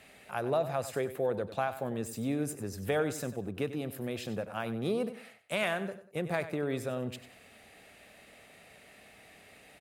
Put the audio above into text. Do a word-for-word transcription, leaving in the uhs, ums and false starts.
I love how straightforward their platform is to use. It is very simple to get the information that I need, and Impact Theory Zone